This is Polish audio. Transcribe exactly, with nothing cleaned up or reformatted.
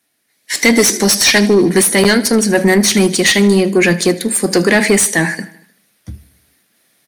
Wtedy spostrzegł wystającą z wewnętrznej kieszeni jego żakietu fotografię Stachy.